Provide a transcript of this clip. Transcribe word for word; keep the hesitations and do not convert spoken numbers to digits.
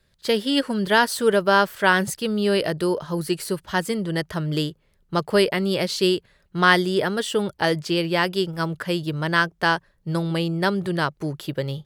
ꯆꯍꯤ ꯍꯨꯝꯗ꯭ꯔꯥ ꯁꯨꯔꯕ ꯐ꯭ꯔꯥꯟꯁꯀꯤ ꯃꯤꯑꯣꯏ ꯑꯗꯨ ꯍꯧꯖꯤꯛꯁꯨ ꯐꯥꯖꯤꯟꯗꯨꯅ ꯊꯝꯂꯤ, ꯃꯈꯣꯏ ꯑꯅꯤ ꯑꯁꯤ ꯃꯥꯂꯤ ꯑꯃꯁꯨꯡ ꯑꯜꯖꯦꯔꯤꯌꯥꯒꯤ ꯉꯝꯈꯩꯒꯤ ꯃꯅꯥꯛꯇ ꯅꯣꯡꯃꯩ ꯅꯝꯗꯨꯅ ꯄꯨꯈꯤꯕꯅꯤ꯫